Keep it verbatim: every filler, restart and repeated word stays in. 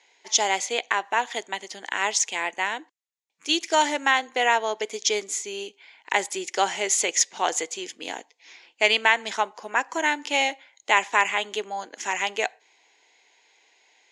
جلسه اول خدمتتون عرض کردم دیدگاه من به روابط جنسی از دیدگاه سکس پازیتیو میاد. یعنی من میخوام کمک کنم که در فرهنگمون فرهنگ